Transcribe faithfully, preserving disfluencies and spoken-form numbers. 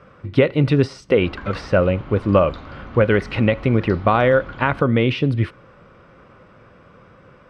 Get into the state of selling with love, whether it's connecting with your buyer, affirmations before